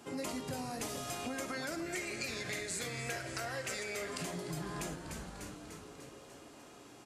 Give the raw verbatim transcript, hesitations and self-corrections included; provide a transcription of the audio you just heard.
Не Китай, влюбленный и безумно одинокий.